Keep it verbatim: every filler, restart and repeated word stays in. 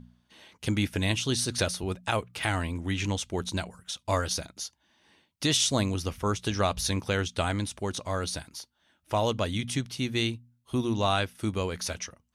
can be financially successful without carrying regional sports networks, R S Ns. Dish Sling was the first to drop Sinclair's Diamond Sports R S Ns, followed by YouTube T V, Hulu Live, Fubo, et cetera.